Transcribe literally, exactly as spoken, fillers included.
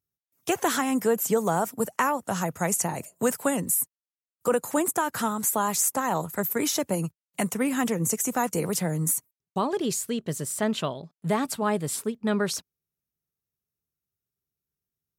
Get the high-end goods you'll love without the high price tag with Quince. Go to quince.com slash style for free shipping and three sixty-five day returns. Quality sleep is essential. That's why the Sleep Number